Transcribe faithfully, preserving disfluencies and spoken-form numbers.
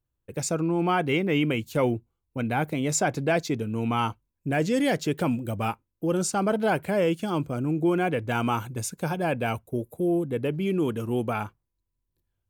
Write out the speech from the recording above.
da ƙasar noma da yanayi mai kyau, wanda hakan ya sa ta dace da noma. Najeriya ce kan gaba wurin samar da kayayyakin amfanin gona da dama da suka haɗa da koko da dabino da roba.